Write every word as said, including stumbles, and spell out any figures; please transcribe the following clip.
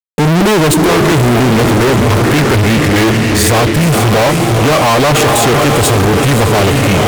وسطیٰ کے ہندو مت میں بھکتی تحریک نے ذاتی خدا یا اعلیٰ شخصیت کے تصور کی وکالت کی۔